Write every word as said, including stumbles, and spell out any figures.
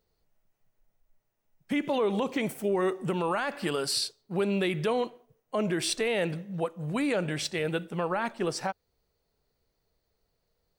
People are looking for the miraculous when they don't understand what we understand, that the miraculous happens.